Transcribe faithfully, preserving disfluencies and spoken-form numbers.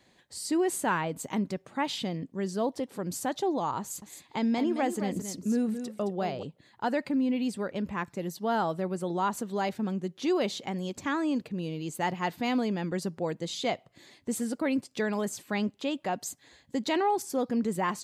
Suicides and depression resulted from such a loss, and many, and many residents, residents moved, moved away. away. Other communities were impacted as well. There was a loss of life among the Jewish and the Italian communities that had family members aboard the ship. This is according to journalist Frank Jacobs. The general Slocum disaster